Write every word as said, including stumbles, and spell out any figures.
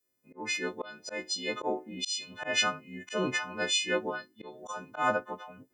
瘤血管在结构与形态上与正常的血管有很大的不同。